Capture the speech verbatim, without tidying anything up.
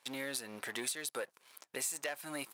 engineers and producers, but this is definitely